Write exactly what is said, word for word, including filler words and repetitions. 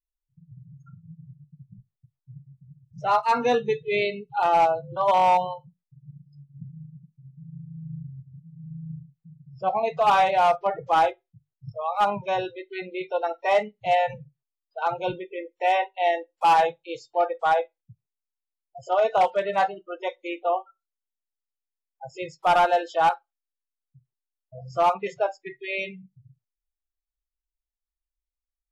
So, ang angle between uh, noong so kung ito ay uh, forty-five, so ang angle between dito ng ten and the angle between ten and five is forty-five. So, ito, pwede natin project dito uh, since parallel siya. So, ang distance between